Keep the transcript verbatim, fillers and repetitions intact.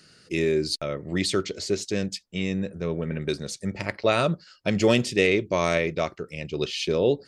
is a research assistant in the Women in Business Impact Lab. I'm joined today by Doctor Angela Schill,